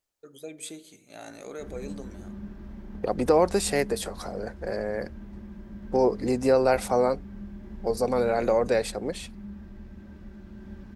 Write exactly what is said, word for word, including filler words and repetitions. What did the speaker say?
Çok güzel bir şey ki. Yani oraya bayıldım ya. Ya bir de orada şey de çok abi. Ee, bu Lidyalılar falan o zaman herhalde orada yaşamış.